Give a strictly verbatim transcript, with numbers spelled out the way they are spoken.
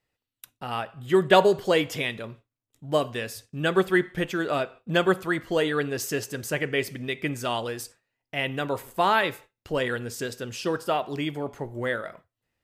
Uh, your double play tandem. Love this. Number three pitcher, uh, number three player in the system, second baseman Nick Gonzalez, and number five player in the system, shortstop Lever Peguero.